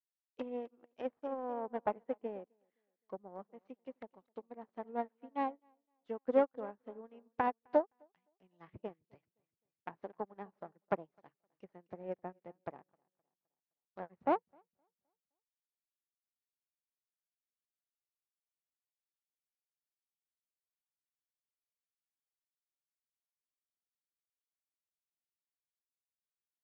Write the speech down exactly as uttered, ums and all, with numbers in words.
Em, eso me parece que, como vos decís que se acostumbra a hacerlo al final, yo creo que va a ser un impacto en la gente. Va a ser como una sorpresa que se entregue tan temprano. ¿Puede ser?